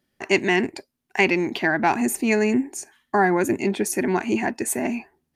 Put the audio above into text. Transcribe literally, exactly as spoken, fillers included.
It meant I didn't care about his feelings or I wasn't interested in what he had to say.